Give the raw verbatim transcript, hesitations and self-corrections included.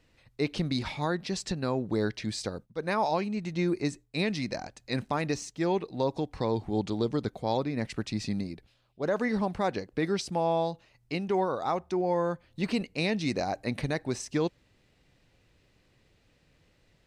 It can be hard just to know where to start. But now all you need to do is Angie that and find a skilled local pro who will deliver the quality and expertise you need. Whatever your home project, big or small, indoor or outdoor, you can Angie that and connect with skilled